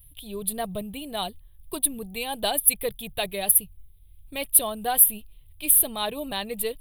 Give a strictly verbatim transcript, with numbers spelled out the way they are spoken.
ਯੋਜਨਾਬੰਦੀ ਨਾਲ ਕੁੱਝ ਮੁੱਦਿਆਂ ਦਾ ਜ਼ਿਕਰ ਕੀਤਾ ਗਿਆ ਸੀ। ਮੈਂ ਚਾਹੁੰਦਾ ਸੀ ਕੀ ਸਮਾਰੋਹ ਮੈਨੇਜਰ